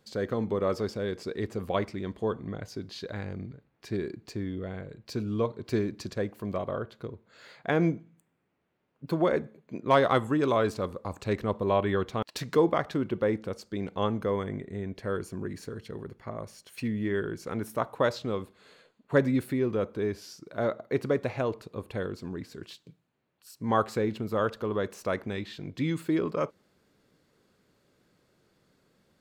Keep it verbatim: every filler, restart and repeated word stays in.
take home. But as I say, it's it's a vitally important message um, to to uh, to look to to take from that article. Um, the way, like I've realised, I've I've taken up a lot of your time to go back to a debate that's been ongoing in terrorism research over the past few years, and it's that question of whether you feel that this uh, it's about the health of terrorism research. It's Mark Sageman's article about stagnation. Do you feel that?